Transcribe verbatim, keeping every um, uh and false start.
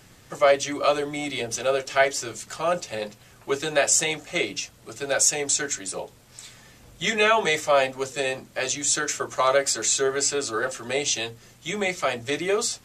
provide you other mediums and other types of content within that same page, within that same search result. You now may find within, as you search for products or services or information, you may find videos,